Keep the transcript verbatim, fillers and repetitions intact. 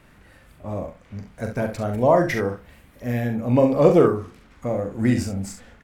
uh, at that time larger, and among other uh, reasons,